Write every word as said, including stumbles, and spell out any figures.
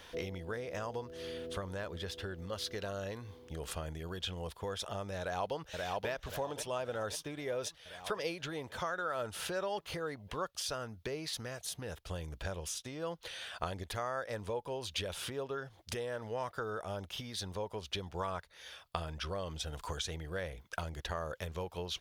Amy Ray album. From that, we just heard Muscadine. You'll find the original, of course, on that album. That, album, that performance live in our studios from Adrian Carter on fiddle, Kerry Brooks on bass, Matt Smith playing the pedal steel. On guitar and vocals, Jeff Fielder, Dan Walker on keys and vocals, Jim Brock on drums, and, of course, Amy Ray on guitar and vocals.